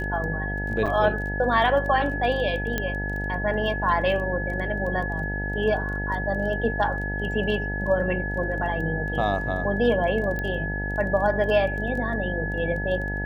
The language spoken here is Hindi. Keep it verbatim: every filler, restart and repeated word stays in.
लिखा हुआ है। और तुम्हारा भी पॉइंट सही है, ठीक है, ऐसा नहीं है सारे वो होते हैं, मैंने बोला था कि ऐसा नहीं है कि किसी भी गवर्नमेंट स्कूल में पढ़ाई नहीं होती। हाँ, हाँ। होती है भाई, होती है, बट बहुत जगह ऐसी है जहाँ नहीं होती है। जैसे